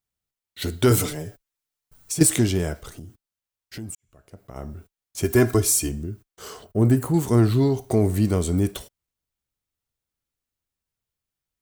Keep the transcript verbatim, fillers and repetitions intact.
Je devrais. C'est ce que j'ai appris. Je ne suis pas capable. C'est impossible. On découvre un jour qu'on vit dans un étroit